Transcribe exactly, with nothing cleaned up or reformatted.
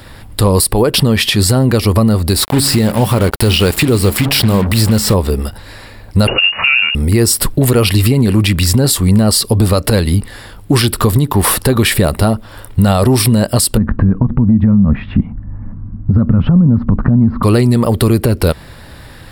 To społeczność zaangażowana w dyskusję o charakterze filozoficzno-biznesowym. Naszym jest uwrażliwienie ludzi biznesu i nas, obywateli, użytkowników tego świata, na różne aspekty odpowiedzialności. Zapraszamy na spotkanie z kolejnym autorytetem.